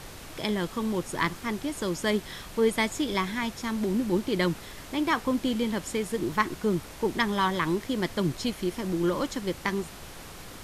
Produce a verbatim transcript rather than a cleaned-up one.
L không một dự án Phan Thiết Dầu Giây với giá trị là hai trăm bốn mươi tư tỷ đồng. Lãnh đạo công ty liên hợp xây dựng Vạn Cường cũng đang lo lắng khi mà tổng chi phí phải bù lỗ cho việc tăng